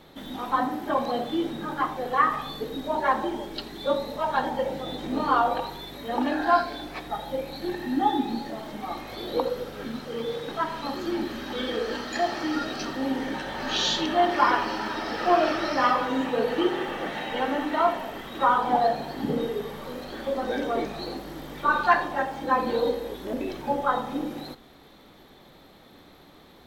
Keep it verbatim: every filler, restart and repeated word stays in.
En famille, on va dire, quand on fait là, et puis on va dire, donc on va parler de changement, et en même temps, parce que tout le monde dit changement. Et pas sentir, et pour chirer par, pour laisser la rue de vie, et en même temps, par, comment dire, par ça qui a tiré, on va dire,